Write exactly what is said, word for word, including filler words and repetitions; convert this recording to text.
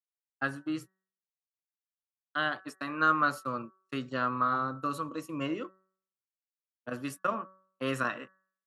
¿Has visto? Ah, está en Amazon. Se llama Dos hombres y medio. ¿La has visto? Esa. eh,